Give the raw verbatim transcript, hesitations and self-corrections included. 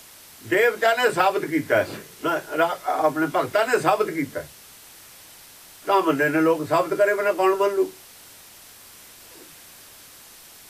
देवत्या ने साबित किया अपने भगतां ने साबित किया तां मन्ने ने लोग साबित करे बिना कौन मान लू।